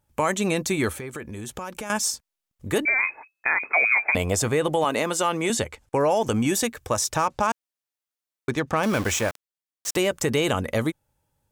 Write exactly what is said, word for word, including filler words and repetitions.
Barging into your favorite news podcasts? Good is available on Amazon Music for all the music plus top podcasts with your Prime membership. Stay up to date on every